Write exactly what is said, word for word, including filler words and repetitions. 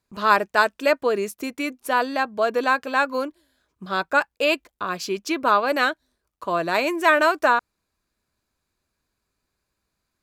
भारतांतले परिस्थितींत जाल्ल्या बदलाक लागून म्हाका एक आशेची भावना खोलायेन जाणवता.